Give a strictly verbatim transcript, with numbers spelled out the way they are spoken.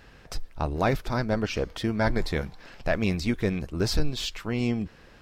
A lifetime membership to Magnatune. That means you can listen, stream,